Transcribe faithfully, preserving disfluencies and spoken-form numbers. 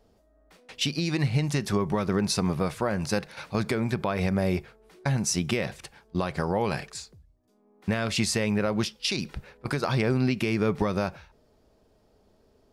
She even hinted to her brother and some of her friends that I was going to buy him a fancy gift, like a Rolex. Now she's saying that I was cheap because I only gave her brother